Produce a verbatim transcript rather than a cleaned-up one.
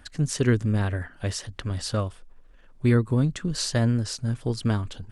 Let's consider the matter, I said to myself. We are going to ascend the Sneffels Mountain.